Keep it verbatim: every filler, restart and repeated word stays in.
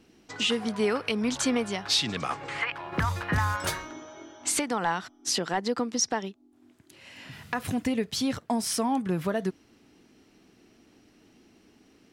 Jeux vidéo et multimédia. Cinéma. C'est dans l'art. C'est dans l'art sur Radio Campus Paris. Affronter le pire ensemble, voilà de